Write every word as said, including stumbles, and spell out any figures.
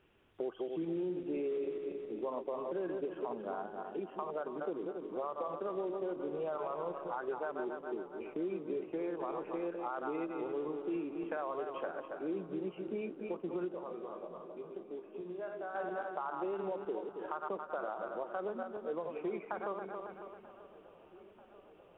পশ্চিমী যে গণতন্ত্রের যে সংজ্ঞা, এই সংজ্ঞার ভিতরে গণতন্ত্র বলতে দুনিয়ার মানুষ আগে যা বুঝছে সেই দেশের মানুষের আবেগ, অনুভূতি, ইচ্ছা, অনিচ্ছা এই জিনিসটি প্রতিফলিত হবে। কিন্তু পশ্চিমীরা চায় তাদের মতো শাসক তারা বসাবেন এবং সেই শাসক